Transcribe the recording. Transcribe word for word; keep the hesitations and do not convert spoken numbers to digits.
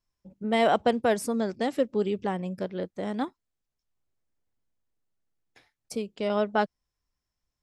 मैं अपन परसों मिलते हैं, फिर पूरी प्लानिंग कर लेते हैं ना। ठीक है, और बाकी